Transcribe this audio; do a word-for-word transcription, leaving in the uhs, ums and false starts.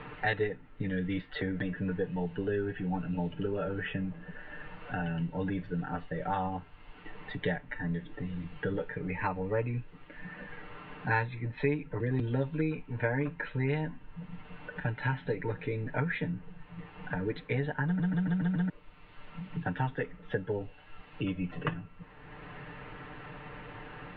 edit, you know, these two, make them a bit more blue if you want a more bluer ocean, um, or leave them as they are to get kind of the, the look that we have already. As you can see, a really lovely, very clear, fantastic looking ocean, uh, which is anim fantastic, simple, easy to do.